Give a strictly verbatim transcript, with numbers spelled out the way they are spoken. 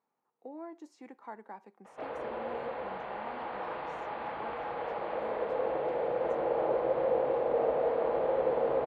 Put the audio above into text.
or just due to cartographic mistakes that were made when drawn on maps that were cut to years or decades ago.